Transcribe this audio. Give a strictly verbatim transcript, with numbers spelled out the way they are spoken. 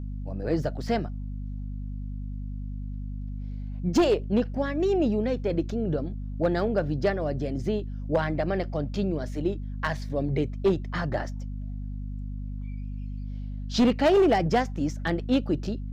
wameweza kusema. Je, ni kwa nini United Kingdom wanaunga vijana wa Gen Z waandamane continuously as from date eight August? Shirika hili la Justice and Equity